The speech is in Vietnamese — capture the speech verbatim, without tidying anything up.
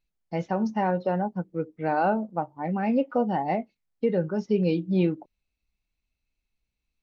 Hãy sống sao cho nó thật rực rỡ và thoải mái nhất có thể, chứ đừng có suy nghĩ nhiều